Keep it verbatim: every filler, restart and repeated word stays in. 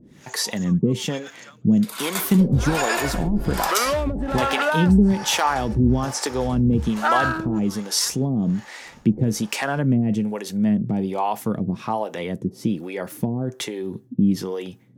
and ambition when infinite joy is offered us. Like an ignorant child who wants to go on making mud pies in a slum because he cannot imagine what is meant by the offer of a holiday at the sea. We are far too easily